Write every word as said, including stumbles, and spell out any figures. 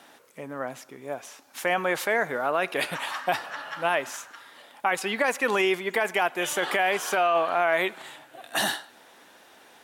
In the rescue, yes. Family affair here. I like it. Nice. All right, so you guys can leave. You guys got this, okay? So, all right.